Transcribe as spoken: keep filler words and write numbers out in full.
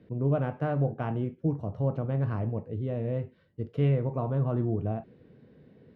มึงรู้ป่ะนัดถ้าวงการนี้พูดขอโทษแล้วแม่งก็หายหมดไอ้เหี้ยเอ้ยเจ็ดเคพวกเราแม่งฮอลลีวูดแล้ว